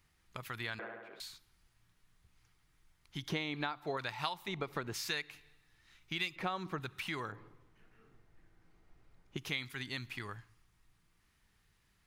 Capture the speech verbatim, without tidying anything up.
but for the unrighteous. He came not for the healthy, but for the sick. He didn't come for the pure. He came for the impure.